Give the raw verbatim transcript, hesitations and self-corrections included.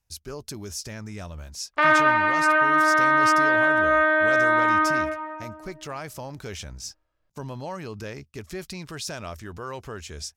is built to withstand the elements, featuring rust-proof stainless steel hardware, weather-ready teak, and quick-dry foam cushions. For Memorial Day, get fifteen percent off your Burrow purchase